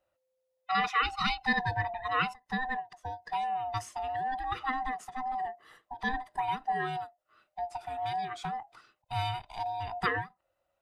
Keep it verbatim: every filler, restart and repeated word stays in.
انا مش عايزه اي طلبه برضه، انا عايزه الطلبه المتفوقين بس، لان هم دول احنا نقدر نستفاد منهم، وطلبه كليات معينه، انت فاهماني؟ عشان آه الدعوه